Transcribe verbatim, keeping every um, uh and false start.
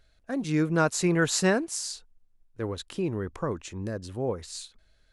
"And you've not seen her since?" There was keen reproach in Ned's voice.